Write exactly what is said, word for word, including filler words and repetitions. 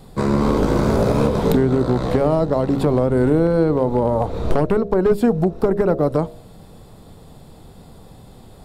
ये देखो क्या गाड़ी चला रहे रे बाबा। होटल पहले से बुक करके रखा था,